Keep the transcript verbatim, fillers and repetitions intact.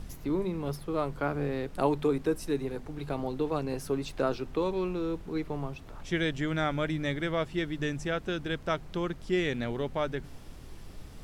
În măsura în care autoritățile din Republica Moldova ne solicită ajutorul, îi vom ajuta. Și regiunea Mării Negre va fi evidențiată drept actor cheie în Europa de